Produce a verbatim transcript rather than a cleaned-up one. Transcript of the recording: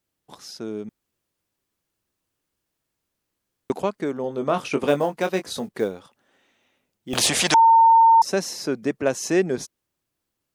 Je crois que l'on ne marche vraiment qu'avec son cœur. Il suffit de cesse se déplacer, ne